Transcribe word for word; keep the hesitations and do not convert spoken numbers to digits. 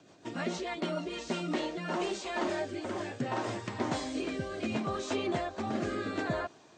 Maisha ni ubishi, mina bisha na zisaka. Sirudi moshi na kona.